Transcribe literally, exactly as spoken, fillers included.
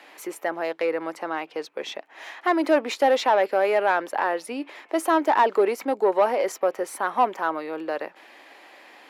سیستم‌های غیر متمرکز باشه. همینطور بیشتر شبکه‌های رمز ارزی به سمت الگوریتم گواه اثبات سهام تمایل داره.